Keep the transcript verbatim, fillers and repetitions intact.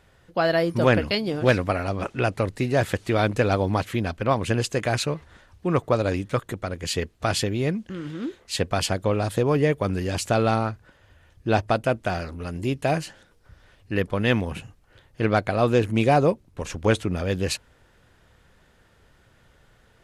Cuadraditos bueno, pequeños. Bueno, para la, la tortilla efectivamente la hago más fina, pero vamos, en este caso, unos cuadraditos que para que se pase bien, uh-huh. se pasa con la cebolla y cuando ya están la, las patatas blanditas, le ponemos el bacalao desmigado, por supuesto una vez des